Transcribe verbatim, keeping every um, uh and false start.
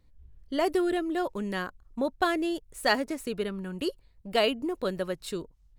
ల దూరంలో ఉన్న ముప్పానే సహజ శిబిరం నుండి గైడ్ను పొందవచ్చు.